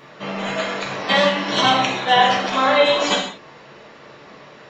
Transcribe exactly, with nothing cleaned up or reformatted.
and puff that pint.